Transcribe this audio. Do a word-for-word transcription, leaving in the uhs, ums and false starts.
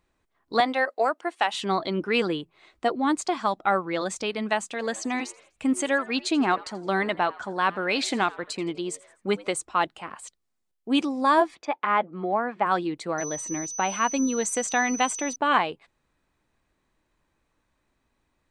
lender, or professional in Greeley that wants to help our real estate investor listeners, consider reaching out to learn about collaboration opportunities with this podcast. We'd love to add more value to our listeners by having you assist our investors by